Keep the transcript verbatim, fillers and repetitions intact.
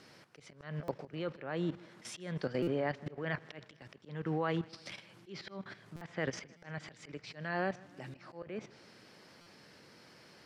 que se me han ocurrido, pero hay cientos de ideas de buenas prácticas que tiene Uruguay. Eso va a ser, van a ser seleccionadas las mejores